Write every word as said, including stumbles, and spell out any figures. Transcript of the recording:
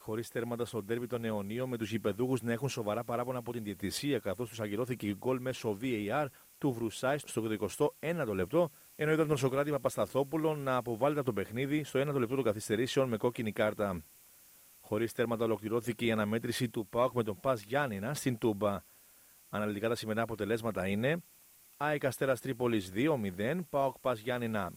χωρίς τέρματα στο ντέρμπι των Αιωνίων, με τους γηπεδούχους να έχουν σοβαρά παράπονα από την διαιτησία, καθώς τους ακυρώθηκε γκολ μέσω βι έι αρ του Βρουσάη στο εκατοικοστό ένατο λεπτό, ενώ είδαν τον Σοκράτη Παπασταθόπουλο να αποβάλλεται από το παιχνίδι στο ένατο λεπτό των καθυστερήσεων με κόκκινη κάρτα. Χωρίς τέρματα ολοκληρώθηκε η αναμέτρηση του ΠΑΟΚ με τον Πας Γιάννηνα στην Τούμπα. Αναλυτικά τα σημερινά αποτελέσματα είναι ΑΕΚ Αστέρας Τρίπολης δύο μηδέν, ΠΑΟΚ Πας Γιάννηνα